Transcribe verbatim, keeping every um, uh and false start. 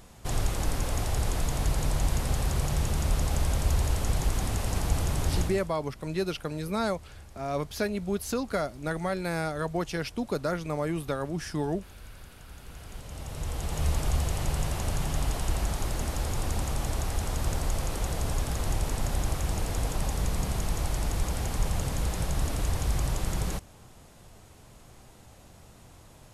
Себе, бабушкам, дедушкам, не знаю. В описании будет ссылка. Нормальная рабочая штука, даже на мою здоровущую руку.